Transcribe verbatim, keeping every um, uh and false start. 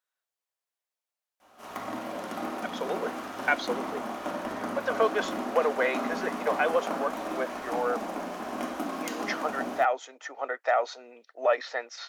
Absolutely, absolutely. But the focus went away because you know I wasn't working with your huge hundred thousand, two hundred thousand license